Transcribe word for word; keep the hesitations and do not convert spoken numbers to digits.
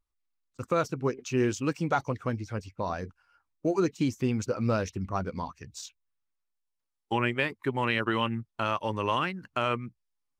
The first of which is looking back on twenty twenty-five, what were the key themes that emerged in private markets? Morning, Nick. Good morning, everyone uh, on the line. Um,